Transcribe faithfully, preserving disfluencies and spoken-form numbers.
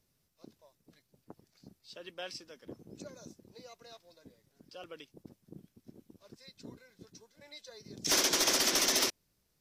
शाह जी बैल सीधा करें। नहीं अपने आप होता जाएगा। चल बड़ी अर्जी छूटनी छूटनी नहीं चाहिए।